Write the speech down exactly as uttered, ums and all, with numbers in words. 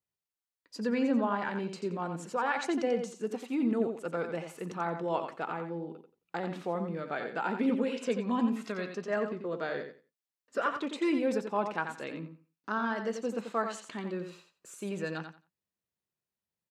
So the reason why I need two months, so I actually did, there's a few notes about this entire block that I will I inform you about, that I've been waiting months to, to tell people about. So after two years of podcasting, uh, this was the first kind of season